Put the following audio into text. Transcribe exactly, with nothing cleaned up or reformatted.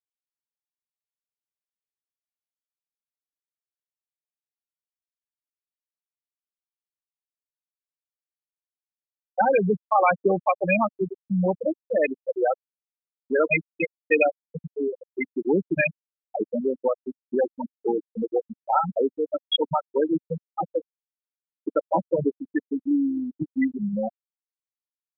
Cara, eu vou te falar que eu faço a mesma coisa com outras séries, tá ligado? Geralmente tem que ser no Facebook, né? Aí quando eu vou assistir alguma coisa, quando eu vou pintar, aí eu vou assistir alguma coisa e sempre faço fica passando esse tipo de, de vídeo, né?